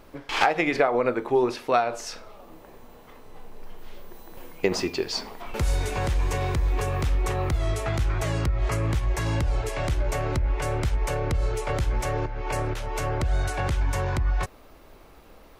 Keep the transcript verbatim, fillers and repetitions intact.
I think he's got one of the coolest flats in Sitges.